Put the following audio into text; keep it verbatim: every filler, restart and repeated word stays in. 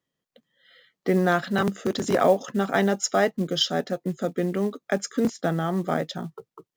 Den Nachnamen führte sie auch nach einer zweiten gescheiterten Verbindung als Künstlernamen weiter.